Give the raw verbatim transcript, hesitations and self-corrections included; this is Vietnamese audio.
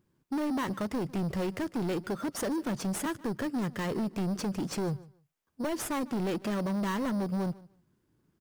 nơi bạn có thể tìm thấy các tỷ lệ cược hấp dẫn và chính xác từ các nhà cái uy tín trên thị trường. Website tỷ lệ kèo bóng đá là một nguồn